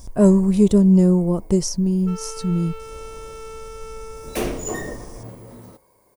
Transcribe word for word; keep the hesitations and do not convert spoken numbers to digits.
Oh, you don't know what this means to me.